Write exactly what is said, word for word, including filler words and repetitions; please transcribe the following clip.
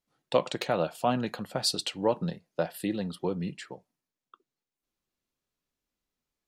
Doctor Keller finally confesses to Rodney their feelings were mutual.